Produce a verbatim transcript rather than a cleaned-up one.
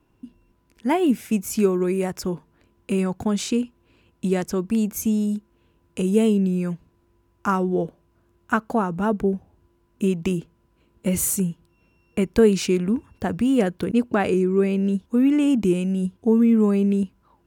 Láì fi ti ọ̀rọ̀ ìyàtọ̀ èèyàn kan ṣe, ìyàtọ̀ bíi ti ẹ̀yà ènìyàn, àwọ̀, akọ àbábo, èdè, ẹ̀sìn, ẹ̀tọ́ ìṣèlú tàbí ìyàtọ̀ nípa èrò ẹni, orílẹ̀-èdè ẹni, orírun ẹni,